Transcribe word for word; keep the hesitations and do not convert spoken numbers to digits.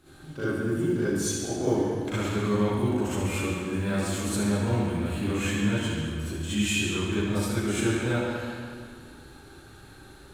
Pewny widelec z pokoju. Każdego roku, począwszy od dnia zrzucenia bomby na Hiroshimę, czyli od dziś do piętnastego sierpnia,